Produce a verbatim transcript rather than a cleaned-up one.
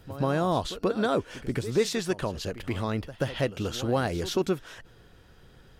my arse. But no, because this is the concept behind the headless way, a sort of